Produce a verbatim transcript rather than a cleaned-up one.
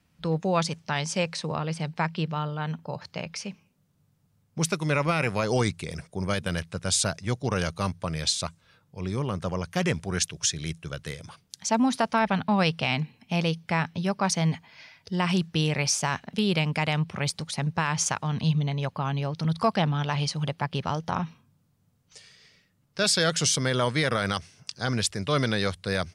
vuosittain seksuaalisen väkivallan kohteeksi. Muistanko minä väärin vai oikein, kun väitän, että tässä Joku Raja-kampanjassa oli jollain tavalla kädenpuristuksiin liittyvä teema? Sä muistat aivan oikein. Eli jokaisen lähipiirissä viiden kädenpuristuksen päässä on ihminen, joka on joutunut kokemaan lähisuhdeväkivaltaa. Tässä jaksossa meillä on vieraina Amnestyn toiminnanjohtaja